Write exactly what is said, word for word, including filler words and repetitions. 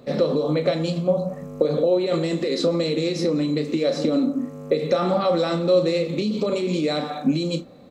estos dos mecanismos, pues obviamente eso merece una investigación. Estamos hablando de disponibilidad limitada